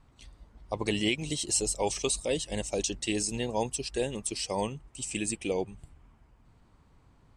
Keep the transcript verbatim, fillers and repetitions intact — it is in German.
Aber gelegentlich ist es aufschlussreich, eine falsche These in den Raum zu stellen und zu schauen, wie viele sie glauben.